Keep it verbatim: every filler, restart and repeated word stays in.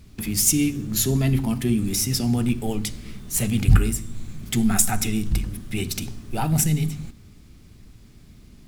If you see so many countries, you will see somebody hold seven degrees, two master three PhD. You haven't seen it.